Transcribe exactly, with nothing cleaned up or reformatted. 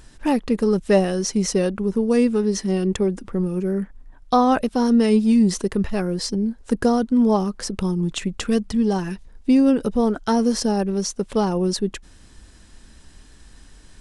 "Practical affairs," he said, with a wave of his hand toward the promoter, "are, if I may use the comparison, the garden walks upon which we tread through life, viewing upon either side of us the flowers which